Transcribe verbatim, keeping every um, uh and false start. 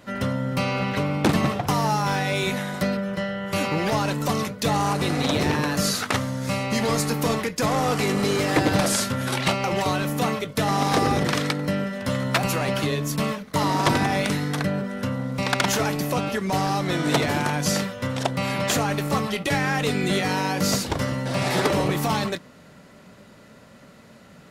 I wanna fuck a dog in the ass. He wants to fuck a dog in the ass. I wanna fuck a dog. That's right, kids. I tried to fuck your mom in the ass. Tried to fuck your dad in the ass. Could only find the